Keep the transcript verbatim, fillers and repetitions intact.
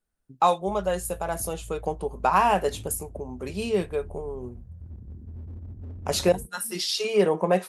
Alguma das separações foi conturbada, tipo assim, com briga, com... As crianças assistiram? Como é que